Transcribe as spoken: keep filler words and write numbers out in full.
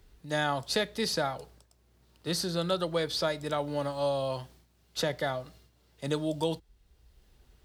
Now, check this out. This is another website that I want to uh, check out, and it will go